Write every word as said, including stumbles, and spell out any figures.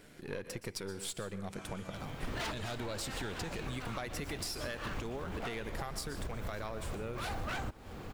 Uh, tickets are starting off at twenty-five dollars. And how do I secure a ticket? You can buy tickets at the door the day of the concert, twenty-five dollars for those.